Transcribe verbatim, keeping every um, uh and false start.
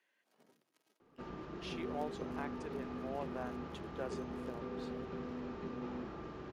She also acted in more than two dozen films.